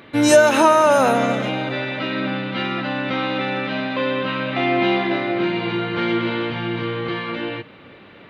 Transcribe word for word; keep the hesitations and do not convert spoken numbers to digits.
Your heart,